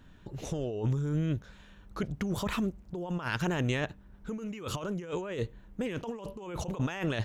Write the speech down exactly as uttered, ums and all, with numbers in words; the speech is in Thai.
โหมึงคือดูเขาทำตัวหมาขนาดเนี้ยคือมึงดีกว่าเขาตั้งเยอะเว้ยไม่เห็นต้องลดตัวไปคบกับแม่งเลย